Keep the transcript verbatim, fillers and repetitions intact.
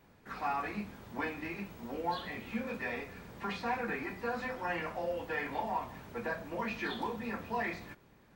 Cloudy, windy, warm, and humid day for Saturday. It doesn't rain all day long, but that moisture will be in place.